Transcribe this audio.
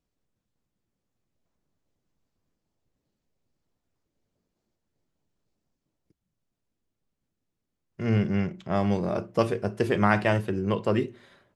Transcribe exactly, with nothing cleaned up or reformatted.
امم أنا م- اتفق اتفق معاك يعني في النقطة دي.